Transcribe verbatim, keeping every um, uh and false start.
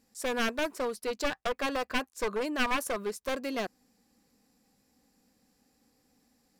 सनातन संस्थेच्या एका लेखांत सगळीं नांवां सविस्तर दिल्यांत.